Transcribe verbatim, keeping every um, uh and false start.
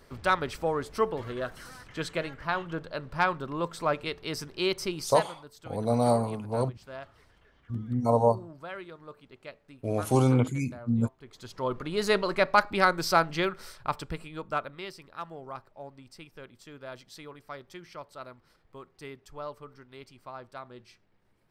of damage for his trouble here. Just getting pounded and pounded. Looks like it is an A T seven that's doing the damage there. Ooh, very unlucky to get the, down, the optics destroyed, but he is able to get back behind the sand dune after picking up that amazing ammo rack on the T thirty-two there. As you can see, only fired two shots at him, but did twelve eighty-five damage.